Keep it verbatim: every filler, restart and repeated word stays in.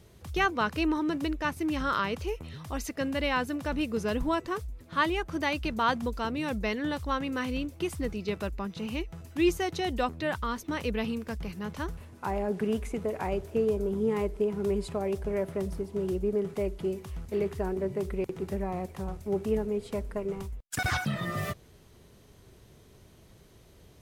क्या वाकई मोहम्मद बिन कासिम यहाँ आए थे और सिकंदर आजम का भी गुजर हुआ था? हालिया खुदाई के बाद मुकामी और बैनुल अक़वामी माहिरीन किस नतीजे पर पहुँचे हैं? रिसर्चर डॉक्टर आसमा इब्राहिम का कहना था, आया ग्रीक्स इधर आए थे या नहीं आए थे? हमें हिस्टोरिकल रेफरेंसेस में ये भी मिलता है कि अलेक्जेंडर द ग्रेट इधर आया था, वो भी हमें चेक करना है।